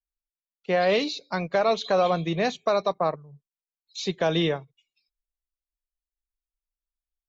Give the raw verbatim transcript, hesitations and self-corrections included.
Que a ells encara els quedaven diners per a tapar-lo, si calia.